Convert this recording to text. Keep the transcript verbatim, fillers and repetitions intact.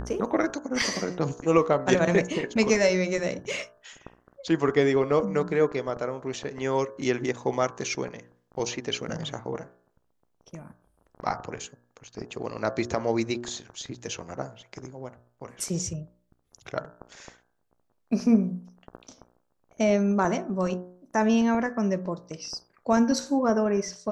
¿Sí? No, correcto, correcto, correcto. No lo cambies. Vale, vale, me, me queda ahí, me queda ahí. Sí, porque digo, no, no creo que Matar a un ruiseñor y El viejo mar te suene. O si te suenan esas obras. ¿Qué va? Va, por eso. Pues te he dicho, bueno, una pista Moby Dick sí te sonará. Así que digo, bueno, por eso. Sí, sí. Claro. eh, vale, voy. También ahora con deportes. ¿Cuántos jugadores